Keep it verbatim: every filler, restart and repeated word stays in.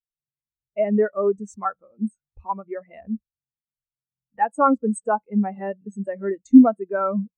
and their ode to smartphones, Palm of Your Hand. That song's been stuck in my head since I heard it two months ago,